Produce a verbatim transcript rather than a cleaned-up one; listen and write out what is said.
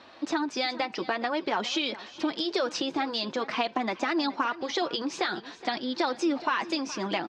枪击案，但主办单位表示，从一九七三年就开办的嘉年华不受影响，将依照计划进行两